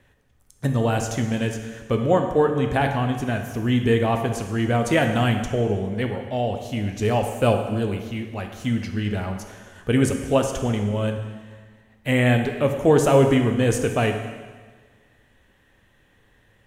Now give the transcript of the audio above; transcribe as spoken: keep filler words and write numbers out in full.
in the last two minutes. But more importantly, Pat Connaughton had three big offensive rebounds. He had nine total, and they were all huge. They all felt really huge, like huge rebounds. But he was a plus twenty-one. And, of course, I would be remiss if I